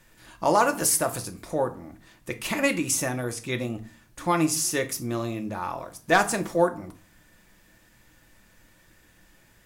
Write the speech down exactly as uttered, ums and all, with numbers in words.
A lot of this stuff is important. The Kennedy Center is getting twenty-six million dollars. That's important.